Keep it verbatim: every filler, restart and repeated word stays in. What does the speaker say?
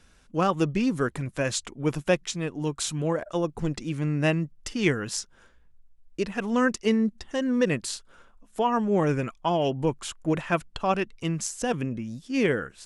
while the beaver confessed with affectionate looks more eloquent even than tears. It had learnt in ten minutes far more than all books would have taught it in seventy years.